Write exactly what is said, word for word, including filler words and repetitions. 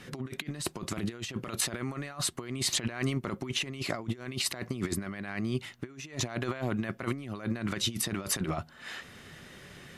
republiky dnes potvrdil, že pro ceremoniál spojený s předáním propůjčených a udělených státních vyznamenání využije řádového dne prvního ledna dva tisíce dvacet dva.